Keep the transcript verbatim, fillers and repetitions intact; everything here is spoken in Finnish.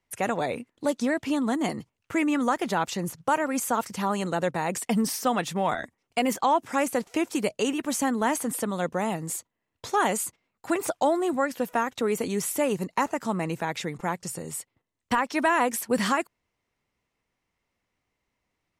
getaway, like European linen, premium luggage options, buttery soft Italian leather bags, and so much more. And is all priced at fifty to eighty percent less than similar brands. Plus, Quince only works with factories that use safe and ethical manufacturing practices. Pack your bags with high